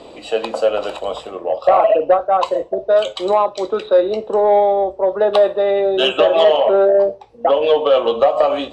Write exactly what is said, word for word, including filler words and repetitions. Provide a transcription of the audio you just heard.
ședințele de Consiliul Local. Da, data trecută nu am putut să intru, probleme de deci, internet. Domnul, da. domnul Belu, data viitoare.